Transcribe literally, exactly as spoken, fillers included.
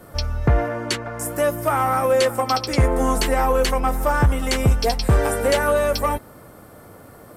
Stay far away from my people, stay away from my family. Yeah, I stay away from